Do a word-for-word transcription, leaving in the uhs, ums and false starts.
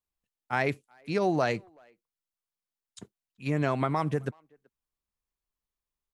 I feel like, you know, my mom did the